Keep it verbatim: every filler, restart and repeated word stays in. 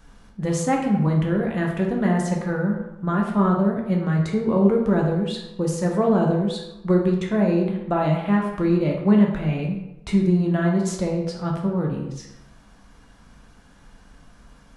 The second winter after the massacre, my father and my two older brothers, with several others, were betrayed by a half-breed at Winnipeg to the United States authorities.